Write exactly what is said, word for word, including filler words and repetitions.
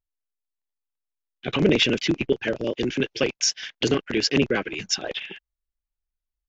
A combination of two equal parallel infinite plates does not produce any gravity inside.